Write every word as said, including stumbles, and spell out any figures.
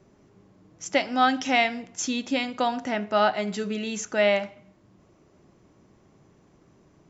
Stagmont Camp Qi Tian Gong Temple and Jubilee Square